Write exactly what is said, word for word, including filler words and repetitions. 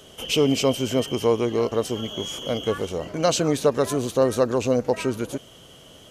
przewodniczący Związku Zawodowego Pracowników N K F S A. Nasze miejsca pracy zostały zagrożone poprzez decyzję